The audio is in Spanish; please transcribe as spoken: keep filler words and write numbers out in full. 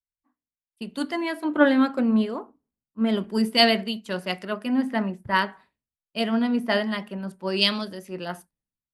Si tú tenías un problema conmigo, me lo pudiste haber dicho, o sea, creo que nuestra amistad era una amistad en la que nos podíamos decir las